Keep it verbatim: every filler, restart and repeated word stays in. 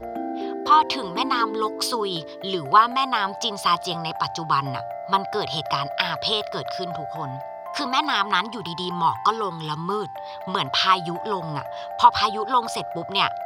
พอถึงแม่น้ำลกซุยหรือว่าแม่น้ำจินซาเจียงในปัจจุบันน่ะมันเกิดเหตุการณ์อาเพศเกิดขึ้นทุกคนคือแม่น้ำนั้นอยู่ดีๆหมอกก็ลงแล้วมืดเหมือนพายุลงอ่ะพอพายุลงเสร็จปุ๊บเนี่ย